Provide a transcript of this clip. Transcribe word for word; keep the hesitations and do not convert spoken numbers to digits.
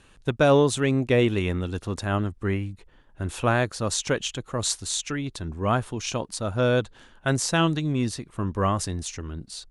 The bells ring gaily in the little town of Brieg, and flags are stretched across the street, and rifle shots are heard, and sounding music from brass instruments.